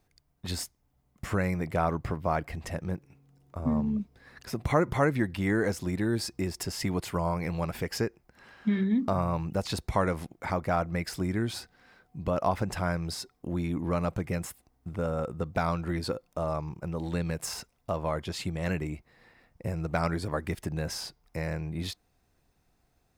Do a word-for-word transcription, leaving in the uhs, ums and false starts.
just praying that God would provide contentment. Um, because mm-hmm. part, part of your gear as leaders is to see what's wrong and want to fix it. Mm-hmm. Um, that's just part of how God makes leaders. But oftentimes we run up against the the boundaries um, and the limits of our just humanity and the boundaries of our giftedness. And you just,